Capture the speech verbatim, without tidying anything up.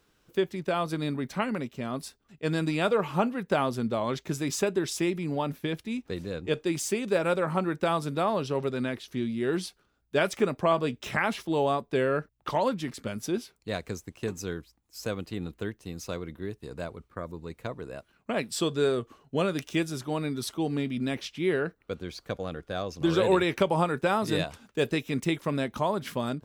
fifty thousand dollars in retirement accounts, and then the other one hundred thousand dollars, because they said they're saving one hundred fifty thousand dollars. They did. If they save that other one hundred thousand dollars over the next few years, that's going to probably cash flow out their college expenses. Yeah, because the kids are seventeen and thirteen, so I would agree with you. That would probably cover that. Right. So the one of the kids is going into school maybe next year. But there's a couple hundred thousand There's already, already a couple hundred thousand yeah. that they can take from that college fund.